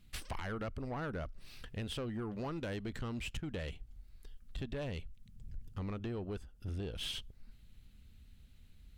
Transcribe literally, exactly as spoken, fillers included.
fired up and wired up. And so your one day becomes today. Today, I'm going to deal with this.